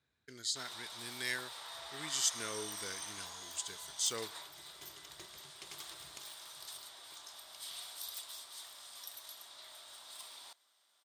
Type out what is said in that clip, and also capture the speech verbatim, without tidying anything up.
and it's not written in there, but we just know that, you know, it was different. So